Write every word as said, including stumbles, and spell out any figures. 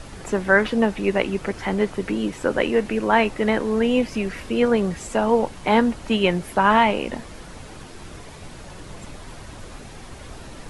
It's a version of you that you pretended to be so that you would be liked, and it leaves you feeling so empty inside.